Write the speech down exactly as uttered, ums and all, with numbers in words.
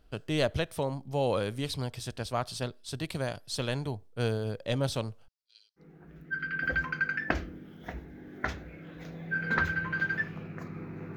Så det er platform, hvor øh, virksomheder kan sætte deres varer til salg. Så det kan være Zalando, øh, Amazon.